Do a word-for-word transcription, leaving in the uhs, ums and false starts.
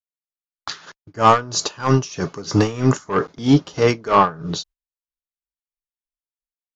Garnes Township was named for E. K. Garnes.